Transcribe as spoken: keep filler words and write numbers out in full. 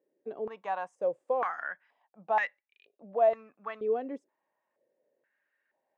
can only get us so far. But when when you understand